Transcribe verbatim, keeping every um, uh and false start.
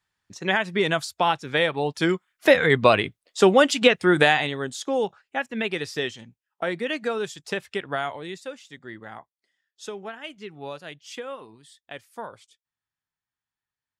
And there has to be enough spots available to fit everybody. So once you get through that and you're in school, you have to make a decision. Are you going to go the certificate route or the associate degree route? So what I did was I chose at first